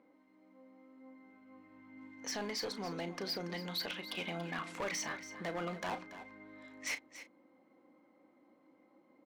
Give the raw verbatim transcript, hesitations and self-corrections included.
Son esos momentos donde no se requiere una fuerza de voluntad,